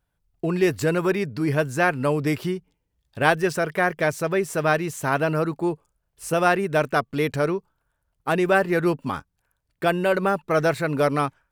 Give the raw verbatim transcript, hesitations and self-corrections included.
उनले जनवरी दुई हजार नौदेखि राज्य सरकारका सबै सवारी साधनहरूको सवारी दर्ता प्लेटहरू अनिवार्य रूपमा कन्नडमा प्रदर्शन गर्न